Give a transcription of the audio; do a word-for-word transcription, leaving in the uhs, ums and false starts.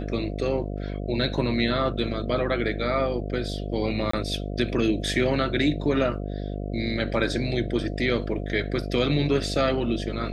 de pronto una economía de más valor agregado, pues, o más de producción agrícola, me parece muy positiva porque pues todo el mundo está evolucionando.